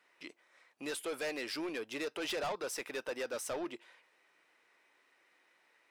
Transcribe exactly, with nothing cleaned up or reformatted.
Nestor Werner Júnior, diretor-geral da Secretaria da Saúde,